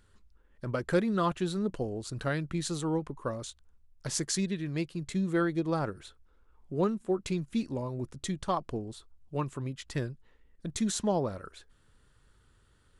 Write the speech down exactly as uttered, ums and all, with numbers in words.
and by cutting notches in the poles and tying pieces of rope across, I succeeded in making two very good ladders, one fourteen feet long with the two top poles, one from each tent, and two small ladders.